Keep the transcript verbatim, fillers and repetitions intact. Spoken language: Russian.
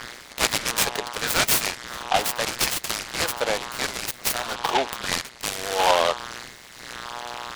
специализации, а исторический спектр ориентируется самый крупный по